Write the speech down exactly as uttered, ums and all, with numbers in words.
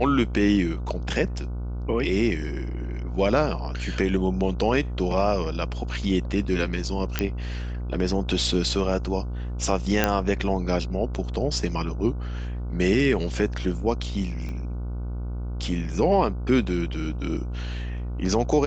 on le paye euh, qu'on traite Oui. et euh, voilà, tu payes le montant et tu auras la propriété de la maison après. La maison te se- sera à toi. Ça vient avec l'engagement, pourtant c'est malheureux, mais en fait, je vois qu'ils qu'ils ont un peu de, de, de- ils ont